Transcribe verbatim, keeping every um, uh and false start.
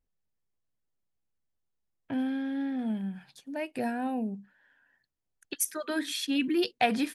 Ah, que legal. Estudo Ghibli é difícil.